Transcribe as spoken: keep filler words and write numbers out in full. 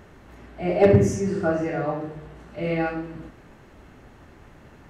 É, é preciso fazer algo. É,